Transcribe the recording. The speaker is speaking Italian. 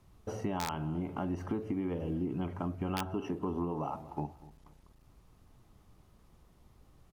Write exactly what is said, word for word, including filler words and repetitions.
Per diversi anni a discreti livelli nel campionato cecoslovacco.